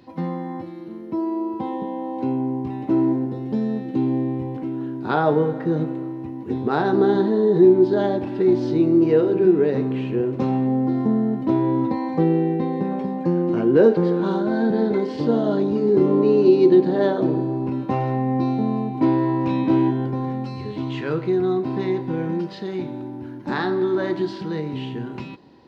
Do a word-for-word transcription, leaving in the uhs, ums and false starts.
I woke up with my mind's eye facing your direction. I looked hard and I saw you needed help. You're choking on paper and tape and legislation.